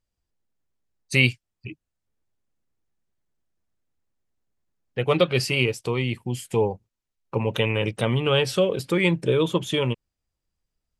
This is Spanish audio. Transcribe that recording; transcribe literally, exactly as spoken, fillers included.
Sí, sí. Te cuento que sí, estoy justo como que en el camino a eso. Estoy entre dos opciones.